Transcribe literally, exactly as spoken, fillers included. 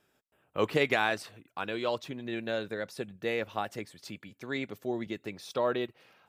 Okay, guys, I know y'all tuned into another episode today of Hot Takes with T P three. Before we get things started,